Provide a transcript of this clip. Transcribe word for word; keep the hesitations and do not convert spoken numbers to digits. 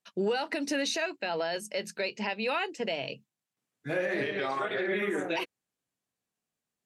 Welcome to the show, fellas. It's great to have you on today. Hey, hey Dawn.